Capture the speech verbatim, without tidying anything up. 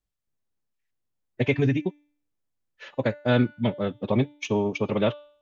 A que é que me dedico? Ok, ahm, bom, ah, atualmente estou, estou a trabalhar